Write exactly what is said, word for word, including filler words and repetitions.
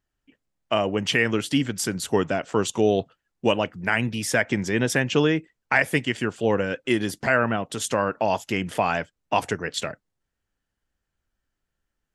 uh, when Chandler Stevenson scored that first goal, what, like ninety seconds in, essentially. I think if you're Florida, it is paramount to start off game five off to a great start.